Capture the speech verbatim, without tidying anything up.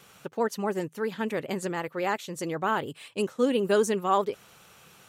Supports more than three hundred enzymatic reactions in your body, including those involved in